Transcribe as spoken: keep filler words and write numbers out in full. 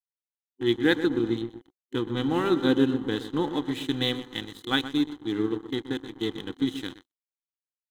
Regrettably, the Memorial Garden bears no official name and is likely to be relocated again in the future.